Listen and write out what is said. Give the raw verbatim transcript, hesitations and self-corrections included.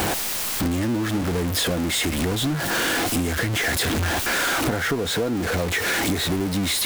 Мне нужно говорить с вами серьезно и окончательно. Прошу вас, Иван Михайлович, если вы действительно